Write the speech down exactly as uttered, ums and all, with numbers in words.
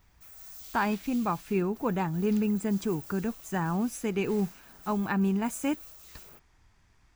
Tại phiên bỏ phiếu của Đảng Liên minh Dân chủ Cơ đốc giáo C D U, ông Armin Laschet